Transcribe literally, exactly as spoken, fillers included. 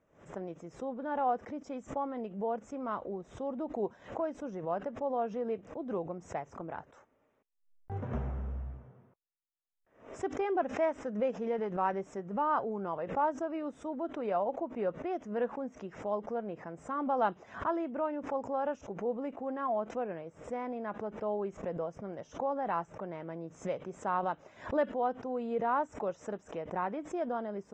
Predstavnici SUBNOR-a otkriće i spomenik borcima u Surduku koji su živote položili u Drugom svjetskom ratu. Septembar Fest dve hiljade dvadeset dva u Novoj Pazovi u subotu je okupio pet vrhunskih folklornih ansambala, ali i brojnu folklorašku publiku na otvorenoj sceni na platovu ispred osnovne škole Rastko Nemanjić Sveti Sava. Lepotu i raskoš srpske tradicije doneli su